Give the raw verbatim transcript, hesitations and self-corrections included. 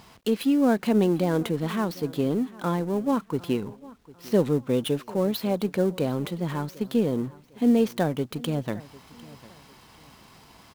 If you are coming down to the house again, I will walk with you." Silverbridge, of course, had to go down to the house again, and they started together.